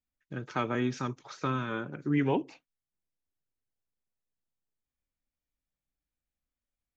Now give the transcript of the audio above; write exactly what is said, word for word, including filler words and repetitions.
euh, travailler cent pour cent euh, remote.